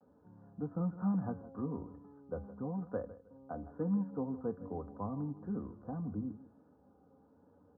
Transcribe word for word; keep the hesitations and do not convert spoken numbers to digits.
The Sansthan has proved that stall-fed and semi-stall-fed goat farming too can be